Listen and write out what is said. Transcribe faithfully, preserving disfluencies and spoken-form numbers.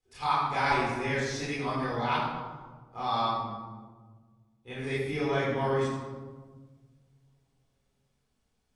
top guy is there sitting on their lap. Um, and if they feel like Murray's